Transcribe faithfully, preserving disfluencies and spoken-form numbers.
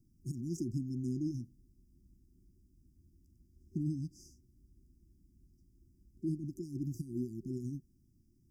เห็นหนังสือพิมพ์วันนี้ด้วยนี่มันกลายเป็นข่าวใหญ่ไปแล้ว